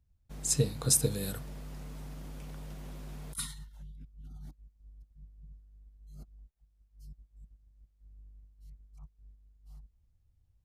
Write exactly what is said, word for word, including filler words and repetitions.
Sì, questo è vero.